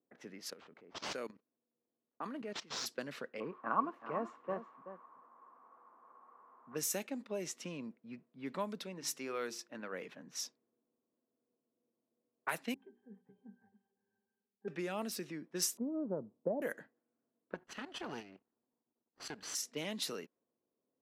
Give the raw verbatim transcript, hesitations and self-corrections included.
to these social cases. So I'm going to guess he's suspended for eight, and I'm going to guess that, that the second place team, you, you're going between the Steelers and the Ravens. I think it's the Steelers. To be honest with you, the Steelers are better, potentially, substantially